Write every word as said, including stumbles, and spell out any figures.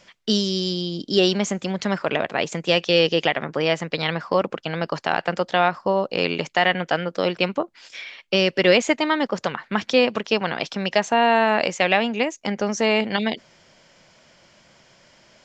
Y, y ahí me sentí mucho mejor, la verdad, y sentía que, que, claro, me podía desempeñar mejor porque no me costaba tanto trabajo el estar anotando todo el tiempo. Eh, pero ese tema me costó más, más que porque, bueno, es que en mi casa eh, se hablaba inglés, entonces no me...